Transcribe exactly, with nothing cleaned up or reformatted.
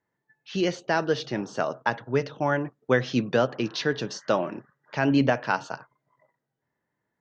He established himself at Whithorn, where he built a church of stone, Candida Casa.